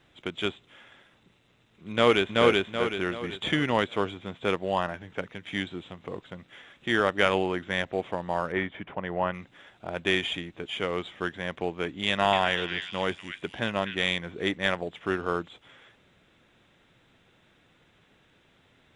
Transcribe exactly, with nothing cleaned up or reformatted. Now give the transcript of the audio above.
but just notice, notice, that, notice that there's notice, these two noise sources instead of one. I think that confuses some folks. And here I've got a little example from our eighty-two twenty-one uh, data sheet that shows, for example, the E N I, or this noise that's dependent on gain, is eight nanovolts per hertz.